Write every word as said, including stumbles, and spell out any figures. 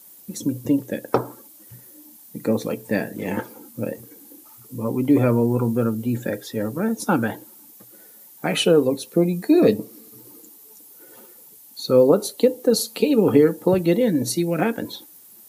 Makes me think that it goes like that, yeah. But but we do have a little bit of defects here, but it's not bad. Actually, it looks pretty good. So let's get this cable here, plug it in, and see what happens.